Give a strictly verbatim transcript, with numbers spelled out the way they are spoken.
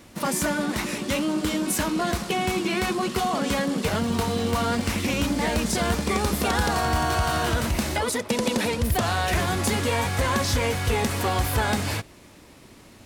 發生，仍然沉默寄予每個人，讓夢幻牽繫着緣分，抖出點點興奮 ，Come together shake it for fun。